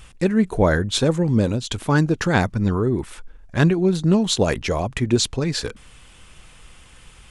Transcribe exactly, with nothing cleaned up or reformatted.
It required several minutes to find the trap in the roof, and it was no slight job to displace it.